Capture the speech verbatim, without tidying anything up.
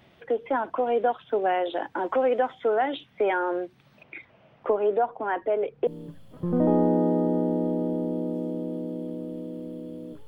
Qu'est-ce que c'est un corridor sauvage? Un corridor sauvage, c'est un corridor qu'on appelle...